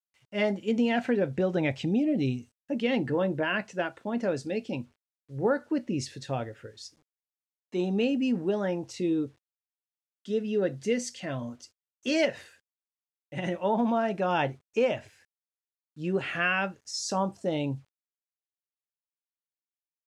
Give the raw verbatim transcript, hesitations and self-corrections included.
And in the effort of building a community, again, going back to that point I was making, work with these photographers. They may be willing to give you a discount if, and oh my God, if you have something